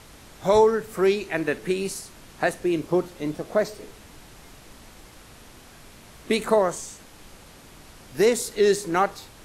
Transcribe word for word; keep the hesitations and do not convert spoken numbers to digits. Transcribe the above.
whole, free and at peace has been put into question. Because this is not